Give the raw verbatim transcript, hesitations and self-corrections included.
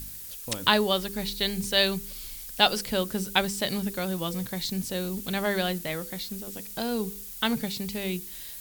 I was a Christian, so that was cool because I was sitting with a girl who wasn't a Christian, so whenever I realised they were Christians, I was like, oh, I'm a Christian too.